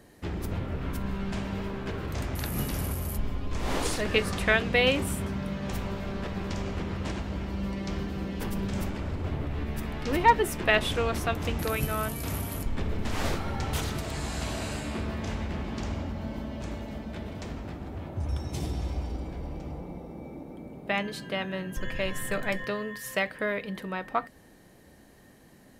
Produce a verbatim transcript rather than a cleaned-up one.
So he's turn-based. Do we have a special or something going on? Banish demons. Okay, so I don't sack her into my pocket.